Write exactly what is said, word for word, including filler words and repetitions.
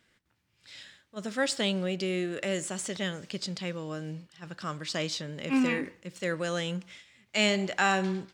Well, the first thing we do is I sit down at the kitchen table and have a conversation if mm-hmm. they're if they're willing. And um,